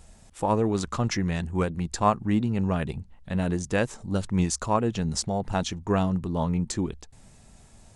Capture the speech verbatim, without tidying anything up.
Father was a countryman who had me taught reading and writing, and at his death left me his cottage and the small patch of ground belonging to it.